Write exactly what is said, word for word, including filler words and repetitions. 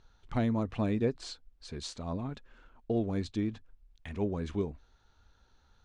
Pay my play debts, says Starlight, always did and always will.